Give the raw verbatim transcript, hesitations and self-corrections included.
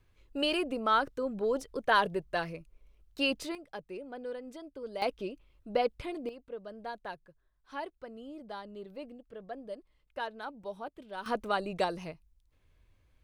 ਮੇਰੇ ਦਿਮਾਗ਼ ਤੋਂ ਬੋਝ ਉਤਾਰ ਦਿੱਤਾ ਹੈ! ਕੇਟਰਿੰਗ ਅਤੇ ਮਨੋਰੰਜਨ ਤੋਂ ਲੈ ਕੇ ਬੈਠਣ ਦੇ ਪ੍ਰਬੰਧਾਂ ਤੱਕ, ਹਰ ਪਨੀਰ ਦਾ ਨਿਰਵਿਘਨ ਪ੍ਰਬੰਧਨ ਕਰਨਾ ਬਹੁਤ ਰਾਹਤ ਵਾਲੀ ਗੱਲ ਹੈ।